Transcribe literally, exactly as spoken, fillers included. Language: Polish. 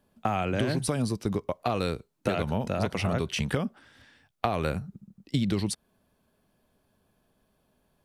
ale... dorzucając do tego, ale tak, wiadomo, tak, zapraszamy tak. do odcinka, ale i dorzucając